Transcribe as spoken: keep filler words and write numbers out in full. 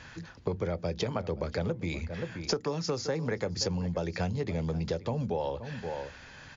Beberapa jam atau bahkan lebih. Setelah selesai, mereka bisa mengembalikannya dengan meminjat tombol.